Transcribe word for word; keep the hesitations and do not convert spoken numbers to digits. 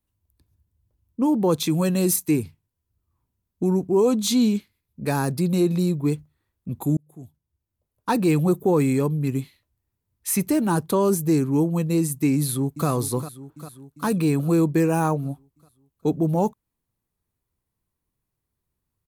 N'ụbọchị Wenesde, urukpu ojii ga-adị n'eluigwe nke ukwuu, a ga-enwekwa ọyịyọ mmiri. Site na Tọzde ruo Wenesde izu ụka ọzọ, a ga-enwe obere anwụ, okpomọkụ